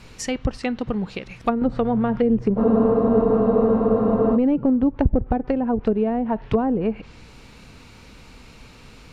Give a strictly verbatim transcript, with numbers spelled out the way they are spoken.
seis por ciento por mujeres, cuando somos más del cincuenta por ciento. También hay conductas por parte de las autoridades actuales